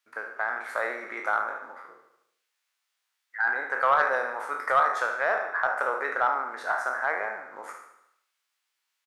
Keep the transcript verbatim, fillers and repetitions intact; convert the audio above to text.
انت بتتعامل في اي بيت عمل المفروض، يعني انت كواحد المفروض كواحد شغال حتى لو بيئة العمل مش احسن حاجة المفروض